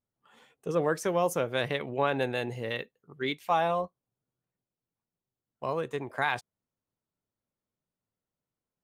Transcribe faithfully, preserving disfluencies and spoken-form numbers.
doesn't work so well. So if I hit one and then hit read file, well, it didn't crash.